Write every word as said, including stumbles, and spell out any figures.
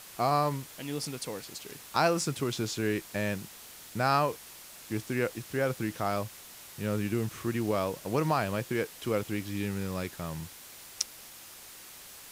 Um, and you listen to Tourist History. I listen to Tourist History, and now you're three, you're three out of three, Kyle. You know, you're doing pretty well. What am I? Am I three, two out of three because you didn't really like um.